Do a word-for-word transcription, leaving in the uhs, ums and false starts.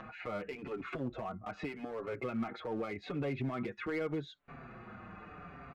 for England full time. I see it more of a Glenn Maxwell way. Some days you might get three overs.